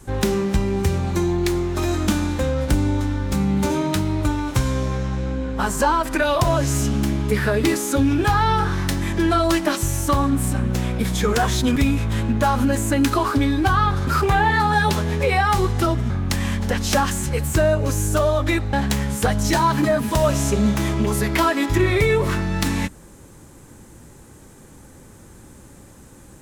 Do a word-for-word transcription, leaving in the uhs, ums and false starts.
А завтра осінь, тиха і сумна, налита сонцем, і вчорашній мій давнесенько хмільна. Хмелем я утоп, та час і це у собі затягне в осінь музика вітрів.